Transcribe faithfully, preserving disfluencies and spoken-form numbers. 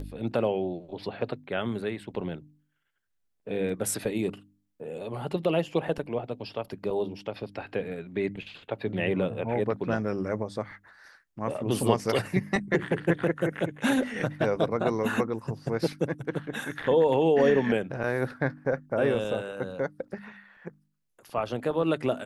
فانت لو صحتك يا عم زي سوبرمان، آه، بس فقير، آه، هتفضل عايش طول حياتك لوحدك، مش هتعرف تتجوز، مش هتعرف تفتح تا- بيت، مش هتعرف تبني عيلة، ما هو الحاجات دي كلها. باتمان اللي لعبها صح، معاه آه، فلوس بالظبط. ومسرح. يا ده الراجل الراجل خفاش. هو هو وايرون مان. ايوه، ايوه صح. آه، فعشان كده بقول لك لا،